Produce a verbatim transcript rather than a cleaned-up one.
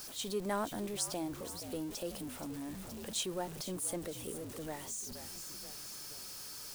She did not understand what was being taken from her, but she wept in sympathy with the rest.